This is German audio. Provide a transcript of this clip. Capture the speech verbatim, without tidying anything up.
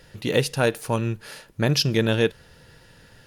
die Echtheit von Menschen generiert.